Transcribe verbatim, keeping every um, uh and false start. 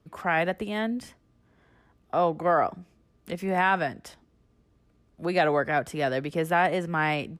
cried at the end? Oh, girl, if you haven't, we got to work out together, because that is my